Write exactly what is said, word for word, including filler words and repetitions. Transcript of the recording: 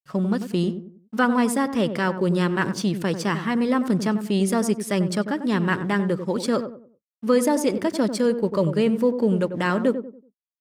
không mất phí. Và ngoài ra thẻ cào của nhà mạng chỉ phải trả hai mươi lăm phần trăm phí giao dịch dành cho các nhà mạng đang được hỗ trợ. Với giao diện các trò chơi của cổng game vô cùng độc đáo được